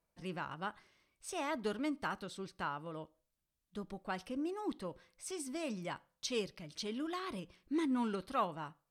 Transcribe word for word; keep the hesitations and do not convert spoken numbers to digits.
arrivava, si è addormentato sul tavolo. Dopo qualche minuto si sveglia, cerca il cellulare, ma non lo trova.